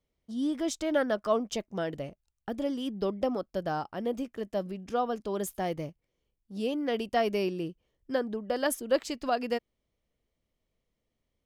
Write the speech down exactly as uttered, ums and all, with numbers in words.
ಈಗಷ್ಟೇ ನನ್ account check ಮಾಡ್ದೆ, ಅದ್ರಲ್ಲಿ ದೊಡ್ಡ ಮೊತ್ತದ ಅನಧಿಕೃತ ವಿದ್ಡ್ರಾವಲ್ ತೋರಿಸ್ತಾ ಇದೆ. ಏನ್ ನಡೀತಾ ಇದೆ ಇಲ್ಲಿ? ನನ್ ದುಡ್ಡೆಲ್ಲ ಸುರಕ್ಷಿತ್ವಾಗಿದೆ ತಾನೇ?